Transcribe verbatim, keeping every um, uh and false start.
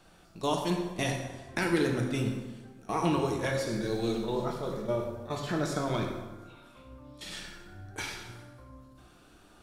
Golfing? Eh, not really my thing. I don't know what accent that was, bro. I fucked it up. I was trying to sound like